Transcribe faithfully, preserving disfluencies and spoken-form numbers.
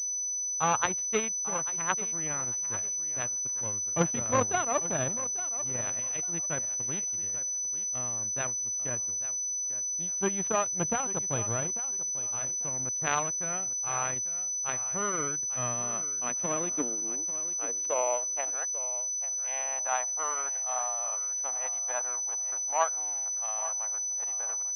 Uh, I stayed for uh, half of Rihanna's set. That's the closer. Oh, she so, closed out. Okay. Yeah, at least I believe she did. Um, that was the schedule. So you saw Metallica played, right? I saw Metallica. I I heard. Uh, I saw Ellie Goulding. I saw Hendrix, and I heard uh, some Eddie Vedder with Chris Martin. Um, I heard some Eddie Vedder with